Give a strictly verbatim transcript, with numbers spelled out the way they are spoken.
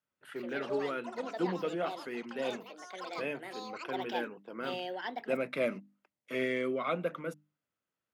في في ميلانو، ميلانو، هو هو الدومو ده الدومو بيقع ده في بيقع ميلانو، في في ميلانو، ميلانو، في المكان تمام، في ميلانو، المكان ده مكانه، ميلانو، تمام، آآ وعندك آآ وعندك مث